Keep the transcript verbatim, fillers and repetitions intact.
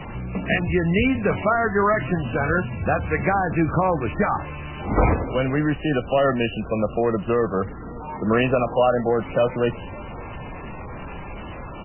And you need the Fire Direction Center. That's the guys who call the shots. When we receive a fire mission from the Forward Observer, the Marines on a plotting board calculate